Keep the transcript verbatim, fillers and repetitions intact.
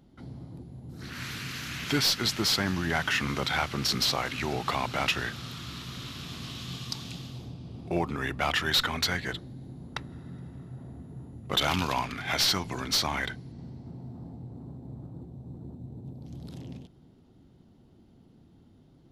This is the same reaction that happens inside your car battery. Ordinary batteries can't take it. But Amaron has silver inside.